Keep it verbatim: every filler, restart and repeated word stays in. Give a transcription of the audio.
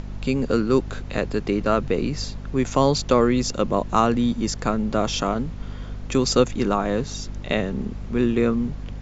Taking a look at the database, we found stories about Ali Iskandar Shah, Joseph Elias, and William